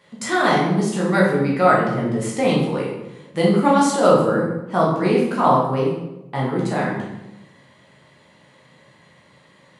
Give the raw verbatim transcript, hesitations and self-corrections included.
A time Mister Murphy regarded him disdainfully, then crossed over, held brief colloquy, and returned.